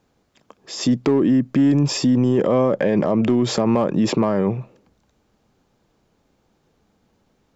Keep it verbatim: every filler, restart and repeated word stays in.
Sitoh Yih Pin, Xi Ni Er and Abdul Samad Ismail